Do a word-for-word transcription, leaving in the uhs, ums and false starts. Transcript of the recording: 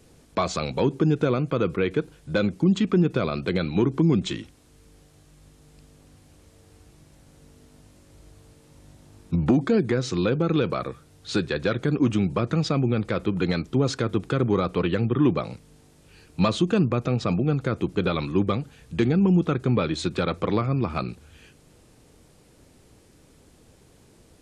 Pasang baut penyetelan pada bracket dan kunci penyetelan dengan mur pengunci. Buka gas lebar-lebar. Sejajarkan ujung batang sambungan katup dengan tuas katup karburator yang berlubang. Masukkan batang sambungan katup ke dalam lubang dengan memutar kembali secara perlahan-lahan.